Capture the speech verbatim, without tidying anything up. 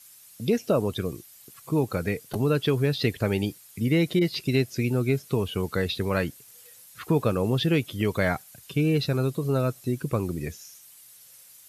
ゲストはもちろん、福岡で友達を増やしていくために、リレー形式で次のゲストを紹介してもらい、福岡の面白い起業家や経営者などとつながっていく番組です。